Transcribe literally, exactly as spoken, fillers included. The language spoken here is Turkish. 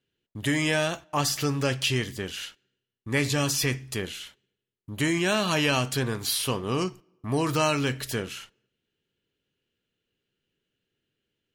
Dünya aslında kirdir, necasettir. Dünya hayatının sonu murdarlıktır.